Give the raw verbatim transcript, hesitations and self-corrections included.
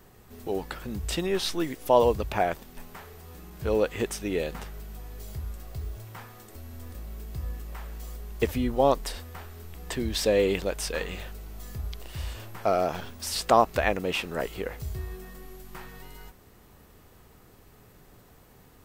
will continuously follow the path until it hits the end. If you want to say, let's say, uh, stop the animation right here.